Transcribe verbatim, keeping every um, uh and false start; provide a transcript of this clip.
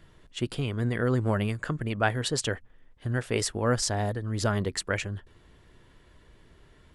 She came in the early morning accompanied by her sister, and her face wore a sad and resigned expression.